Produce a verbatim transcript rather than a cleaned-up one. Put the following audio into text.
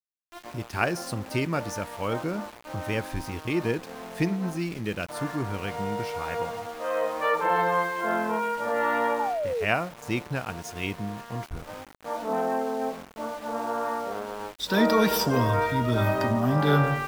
Details zum Thema dieser Folge und wer für sie redet, finden Sie in der dazugehörigen Beschreibung. Der Herr segne alles Reden und Hören. Stellt euch vor, liebe Gemeinde,